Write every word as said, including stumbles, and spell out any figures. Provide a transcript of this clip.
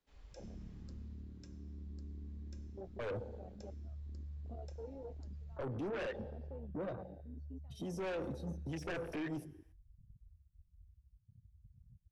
呃，所以我想知道。Oh, do it. Yeah. He's a he's, he's got thirty.